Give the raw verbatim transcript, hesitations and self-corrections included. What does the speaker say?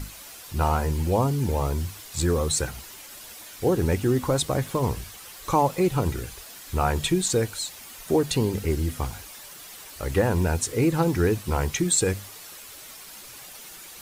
nine one one zero seven. Or to make your request by phone, call eight hundred, nine two six, one four eight five. Again, that's eight hundred, nine two six,